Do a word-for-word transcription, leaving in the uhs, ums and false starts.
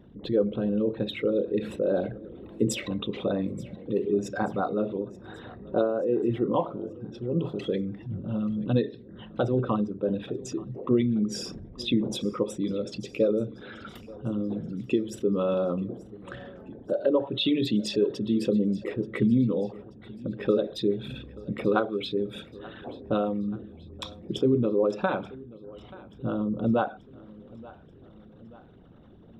to go and play in an orchestra if their instrumental playing is at that level uh, it is remarkable. It's a wonderful thing, um, and it has all kinds of benefits. It brings students from across the university together, um, gives them um, an opportunity to, to do something co- communal and collective and collaborative, um, which they wouldn't otherwise have, um, and that